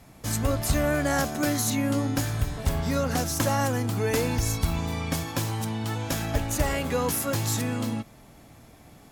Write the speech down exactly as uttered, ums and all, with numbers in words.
Will turn, I presume. You'll have style and grace, a tango for two.